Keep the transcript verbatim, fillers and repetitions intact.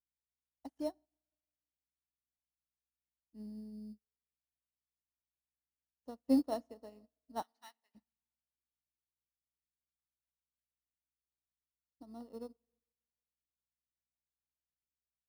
آسيا؟ إمم. طب فين في آسيا طيب؟ لأ مش عارفة دي. شمال أوروبا.